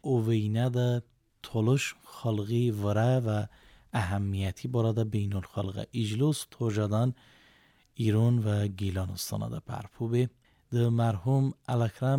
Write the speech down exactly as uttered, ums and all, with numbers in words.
اوینه ده تولش خلقی وره و اهمیتی براده بین الخلقه اجلوس توجدان ایران و گیلانستان ده پرپوبه ده مرحوم الاکرم